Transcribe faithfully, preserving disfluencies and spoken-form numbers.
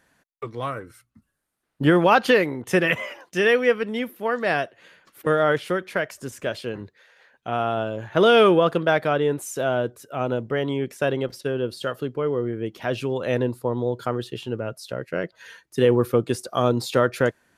Live. You're watching today. Today we have a new format for our short treks discussion. Uh, hello, welcome back, audience, uh, on a brand new exciting episode of Starfleet Boy, where we have a casual and informal conversation about Star Trek. Today we're focused on Star Trek